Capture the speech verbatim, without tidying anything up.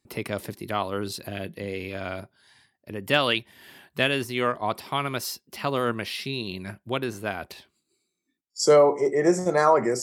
take out fifty dollars at a uh, at a deli. That is your autonomous teller machine. What is that? So it, it is analogous